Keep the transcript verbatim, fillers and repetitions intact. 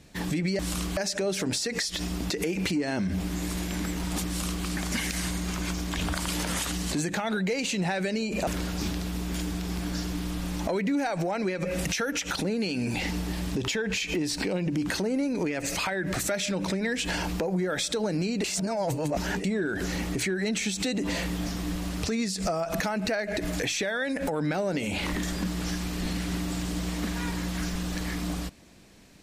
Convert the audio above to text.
V B S goes from six to eight p.m. Does the congregation have any? Oh, we do have one. We have church cleaning. The church is going to be cleaning. We have hired professional cleaners, but we are still in need. Here, if you're interested, please uh, contact Sharon or Melanie.